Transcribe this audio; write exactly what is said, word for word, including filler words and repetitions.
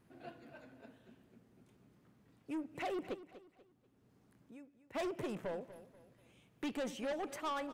You pay people. You pay people because your time